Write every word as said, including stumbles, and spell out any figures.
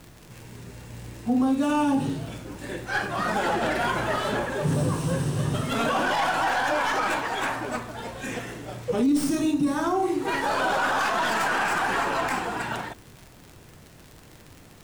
Oh my God. Are you sitting down?